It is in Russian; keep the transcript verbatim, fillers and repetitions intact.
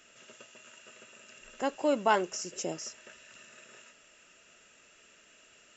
какой банк сейчас